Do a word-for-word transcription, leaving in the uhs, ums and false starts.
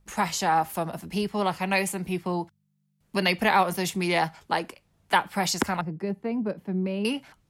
pressure from other people. Like I know some people, when they put it out on social media, like that pressure is kind of like a good thing. But for me,